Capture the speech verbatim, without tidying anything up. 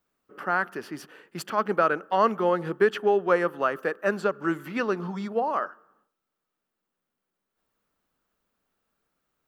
practice. He's, he's talking about an ongoing, habitual way of life that ends up revealing who you are.